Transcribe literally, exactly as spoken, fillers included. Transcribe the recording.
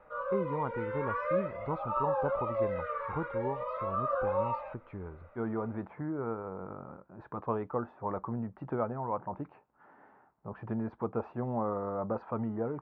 ayant intégré la cive dans son plan d'approvisionnement. Retour sur une expérience fructueuse. Johan Vétu, euh, exploitant agricole sur la commune du Petit Tavernier en Loire-Atlantique. Donc c'était une exploitation euh, à base familiale